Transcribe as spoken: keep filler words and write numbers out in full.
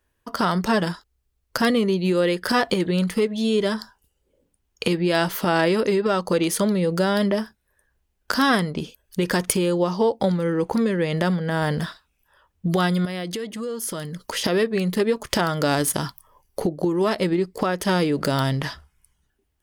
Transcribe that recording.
Kampala kandi niryoreka ebintu ebyira ebyafaayo ebi bakoreise omu Uganda kandi rikateehwaho omuri rukumi rwenda munaana bwanyuma ya George Wilson kushaba ebintu eby'okutangaaza kugurwa ebirikukwata aha Uganda.